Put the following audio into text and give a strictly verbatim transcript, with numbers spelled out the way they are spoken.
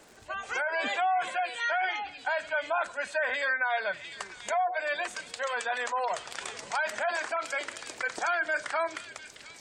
There is no such thing as democracy here in Ireland. Nobody listens to us anymore. I tell you something, the time has come